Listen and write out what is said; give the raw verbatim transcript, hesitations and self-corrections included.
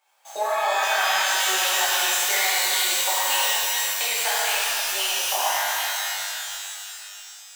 horrible times that you would have to experience with using cocaine into something meaningful.